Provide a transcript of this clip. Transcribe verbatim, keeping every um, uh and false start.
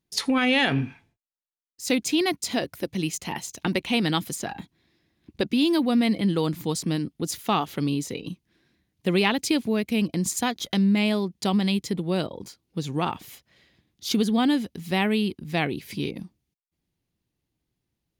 It's who I am. So Tina took the police test and became an officer. But being a woman in law enforcement was far from easy. The reality of working in such a male-dominated world was rough. She was one of very, very few.